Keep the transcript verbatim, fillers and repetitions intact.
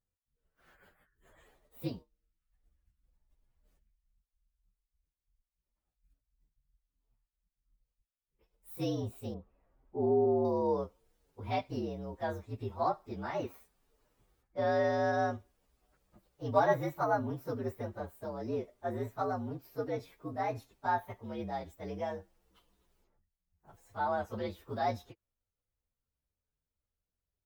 Sim. Sim, sim. O, o rap, no caso hip hop, mais... Uh, embora às vezes fala muito sobre ostentação ali, às vezes fala muito sobre a dificuldade que passa a comunidade, tá ligado? Fala sobre a dificuldade que